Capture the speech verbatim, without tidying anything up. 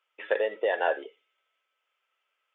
diferente a nadie.